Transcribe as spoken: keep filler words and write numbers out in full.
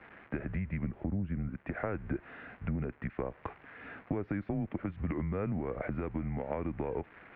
تهديدي بالخروج من الاتحاد دون اتفاق. وسيصوت حزب العمال وأحزاب المعارضة